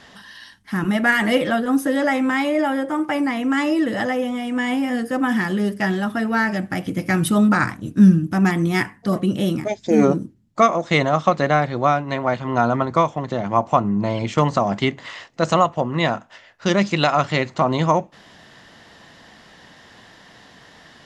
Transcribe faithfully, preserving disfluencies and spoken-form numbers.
ถามแม่บ้านเอ้ยเราต้องซื้ออะไรไหมเราจะต้องไปไหนไหมหรืออะไรยังไงไหมเออก็มาหารือกันแล้วค่อยว่ากันไปกิจกรรมช่วงบ่ายอืมประมาณเนี้ยตัวปิงเองอ่ะก็คืออืมก็โอเคนะก็เข้าใจได้ถือว่าในวัยทำงานแล้วมันก็คงจะอยากพักผ่อนในช่วงเสาร์อาทิตย์แต่สำหรับผมเนี่ยคือได้คิดแล้วโอเคตอนนี้เขา